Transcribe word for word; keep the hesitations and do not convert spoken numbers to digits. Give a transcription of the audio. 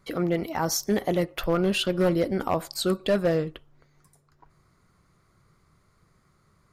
um den ersten elektronisch regulierten Aufzug der Welt.